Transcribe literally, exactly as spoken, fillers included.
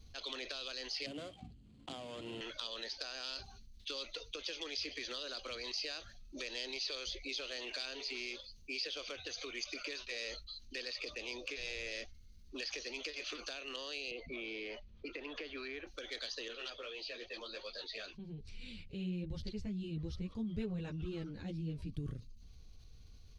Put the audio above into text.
la Comunitat Valenciana, on, on està tot, tots els municipis, no, de la província venent isos, isos encants i aquestes ofertes turístiques de, de les que tenim que, les que, tenim que disfrutar, no? I, i, i tenim que lluir perquè Castelló és una província que té molt de potencial. Uh-huh. eh, vostè que està allí, vostè com veu l'ambient allí en Fitur?